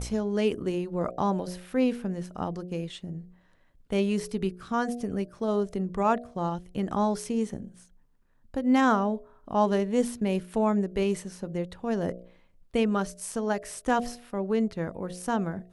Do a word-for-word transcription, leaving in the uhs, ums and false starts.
till lately were almost free from this obligation. They used to be constantly clothed in broadcloth in all seasons. But now, although this may form the basis of their toilet, they must select stuffs for winter or summer